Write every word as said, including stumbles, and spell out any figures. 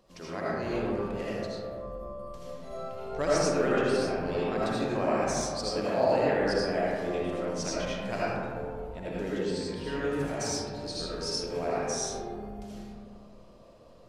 directly over the pit. Press the bridge assembly onto the glass so that all air is evacuated from the suction cup, and the bridge is securely fastened to the surface of the glass.